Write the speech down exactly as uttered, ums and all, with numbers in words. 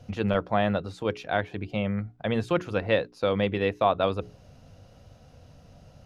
in their plan that the Switch actually became... I mean, the Switch was a hit, so maybe they thought that was a